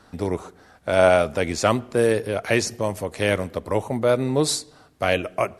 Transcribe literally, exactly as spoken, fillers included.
durch äh, der gesamte Eisenbahnverkehr unterbrochen werden muss, weil